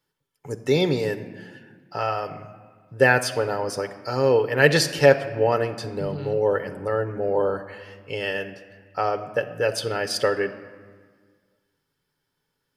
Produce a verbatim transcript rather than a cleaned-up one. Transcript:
With Damien, um, that's when I was like, "Oh," and I just kept wanting to know Mhm. more and learn more, and, um, that that's when I started